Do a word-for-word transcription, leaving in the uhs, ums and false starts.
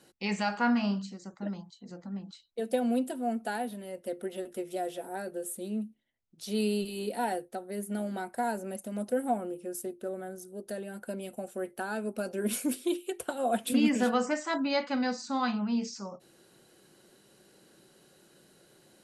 Exatamente, exatamente, exatamente. Eu tenho muita vontade, né, até por já ter viajado, assim, de, ah, talvez não uma casa, mas ter um motorhome, que eu sei pelo menos vou ter ali uma caminha confortável para dormir, tá ótimo Isa, já. você sabia que é meu sonho isso?